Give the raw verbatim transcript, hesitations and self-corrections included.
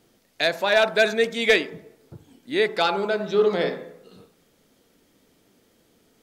F I R दर्ज नहीं की गई, ये कानूनन जुर्म है।